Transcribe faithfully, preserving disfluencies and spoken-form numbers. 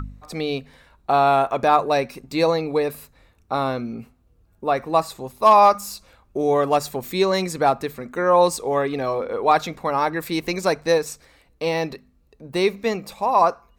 to me uh, about like dealing with um, like lustful thoughts or lustful feelings about different girls, or, you know, watching pornography, things like this. And they've been taught